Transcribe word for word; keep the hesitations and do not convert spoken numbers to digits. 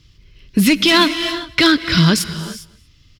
زِ کیٛاہ کانٛہہ خاص